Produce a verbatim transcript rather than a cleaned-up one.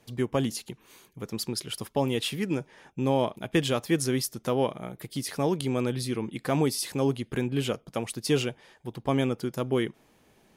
биополитики в этом смысле, что вполне очевидно, но, опять же, ответ зависит от того, какие технологии мы анализируем и кому эти технологии принадлежат, потому что те же вот упомянутые тобой